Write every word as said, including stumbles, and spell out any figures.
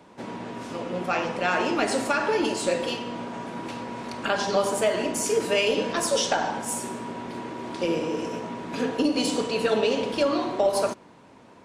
não, não vai entrar aí, mas o fato é isso, é que as nossas elites se veem assustadas. É, indiscutivelmente que eu não posso